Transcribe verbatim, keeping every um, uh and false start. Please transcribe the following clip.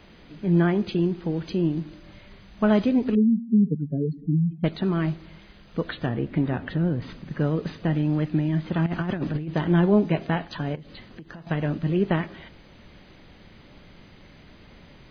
in nineteen fourteen. Well, I didn't believe either of those things. I said to my book study conductor, the girl that was studying with me, I said, I, I don't believe that, and I won't get baptized because I don't believe that.